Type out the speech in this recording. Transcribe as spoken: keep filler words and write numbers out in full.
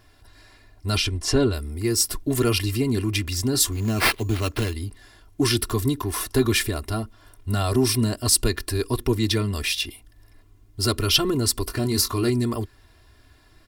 Naszym celem jest uwrażliwienie ludzi biznesu i nas, obywateli, użytkowników tego świata, na różne aspekty odpowiedzialności. Zapraszamy na spotkanie z kolejnym